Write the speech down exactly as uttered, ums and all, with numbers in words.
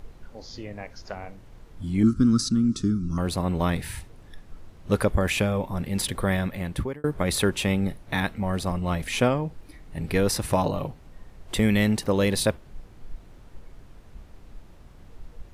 We'll see you next time. You've been listening to Mars on Life. Look up our show on Instagram and Twitter by searching at Mars on Life Show and give us a follow. Tune in to the latest episode.